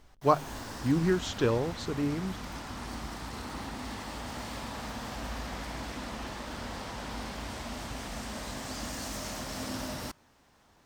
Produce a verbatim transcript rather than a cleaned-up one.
What? You here still, said Eames.